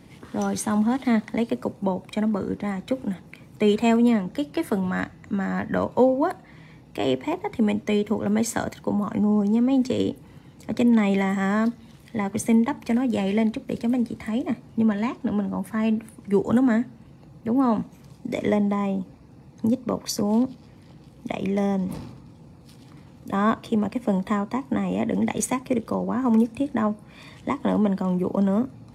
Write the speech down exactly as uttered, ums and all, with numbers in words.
Rồi xong hết ha, lấy cái cục bột cho nó bự ra chút nè. Tùy theo nha, cái cái phần mà mà độ u á, cái iPad á, thì mình tùy thuộc là mấy sở thích của mọi người nha mấy anh chị. Ở trên này là hả, là tôi xin đắp cho nó dày lên chút để cho mấy anh chị thấy nè. Nhưng mà lát nữa mình còn phai dũa nữa mà, đúng không? Để lên đây, nhích bột xuống, đẩy lên. Đó, khi mà cái phần thao tác này á, đừng đẩy sát cái cuticle quá, không nhất thiết đâu. Lát nữa mình còn dũa nữa.